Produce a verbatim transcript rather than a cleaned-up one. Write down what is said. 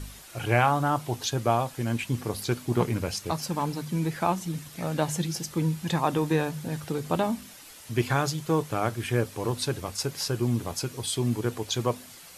reálná potřeba finančních prostředků do investic. A co vám zatím vychází? Dá se říct aspoň řádově, jak to vypadá? Vychází to tak, že po roce dvacet sedm dvacet osm bude potřeba